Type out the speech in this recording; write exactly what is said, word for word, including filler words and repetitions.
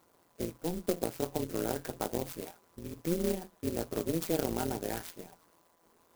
El Ponto pasó a controlar Capadocia, Bitinia y la provincia romana de Asia.